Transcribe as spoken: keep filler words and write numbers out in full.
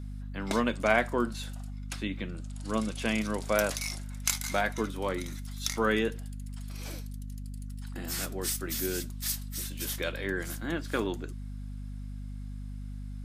and run it backwards, so you can run the chain real fast backwards while you spray it, and that works pretty good. This has just got air in it, and it's got a little bit